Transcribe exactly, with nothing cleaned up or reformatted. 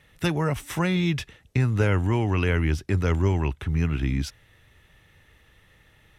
They were afraid in their rural areas, in their rural communities.